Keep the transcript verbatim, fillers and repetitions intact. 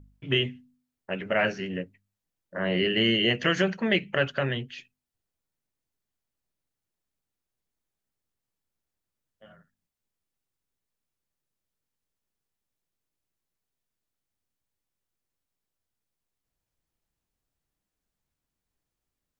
B, lá de Brasília. Aí ele entrou junto comigo, praticamente.